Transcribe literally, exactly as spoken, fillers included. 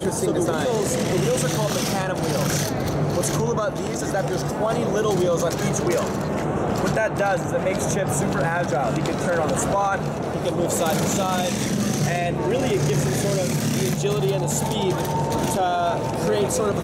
Interesting so design. The wheels, the wheels are called macadam wheels. What's cool about these is that there's twenty little wheels on each wheel. What that does is it makes Chip super agile. He can turn on the spot, he can move side to side, and really it gives him sort of the agility and the speed to create sort of a